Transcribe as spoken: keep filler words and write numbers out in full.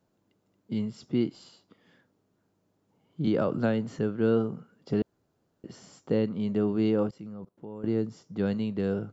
in speech he outlined several challenges that stand in the way of Singaporeans joining the